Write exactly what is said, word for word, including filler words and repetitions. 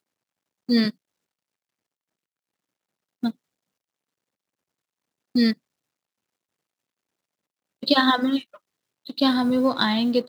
हुँ। हाँ। हुँ। क्या हमें तो क्या हमें वो आएँगे